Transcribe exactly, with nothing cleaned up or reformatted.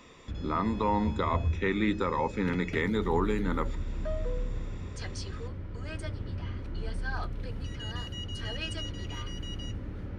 Landon gab Kelly daraufhin eine kleine Rolle in einer 잠시 후 우회전입니다. 이어서 백 미터 앞 좌회전입니다.